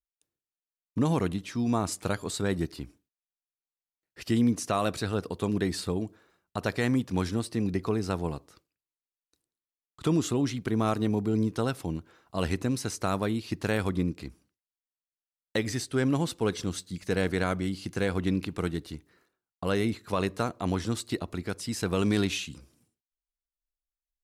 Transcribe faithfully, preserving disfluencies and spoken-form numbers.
Mnoho rodičů má strach o své děti. Chtějí mít stále přehled o tom, kde jsou, a také mít možnost jim kdykoliv zavolat. K tomu slouží primárně mobilní telefon, ale hitem se stávají chytré hodinky. Existuje mnoho společností, které vyrábějí chytré hodinky pro děti, ale jejich kvalita a možnosti aplikací se velmi liší.